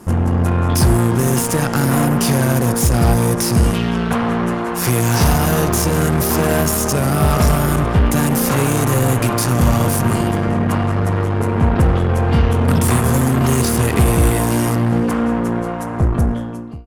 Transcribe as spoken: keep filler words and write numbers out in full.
Du bist der Anker der Zeiten, wir halten fest daran, dein Friede gibt Hoffnung und wir wollen dich verehren.